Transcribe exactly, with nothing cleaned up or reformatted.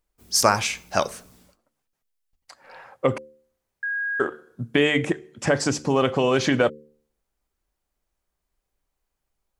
slash health. Okay. Big Texas political issue that